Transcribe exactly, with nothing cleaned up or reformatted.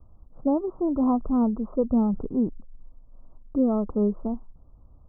She never seemed to have time to sit down to eat. Dear old Teresa.